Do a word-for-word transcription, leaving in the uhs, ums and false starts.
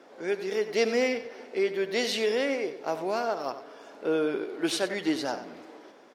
je dirais, d'aimer et de désirer avoir euh, le salut des âmes.